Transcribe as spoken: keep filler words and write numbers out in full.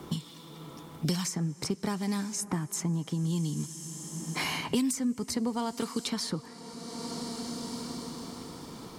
Byla jsem připravená stát se někým jiným. Jen jsem potřebovala trochu času.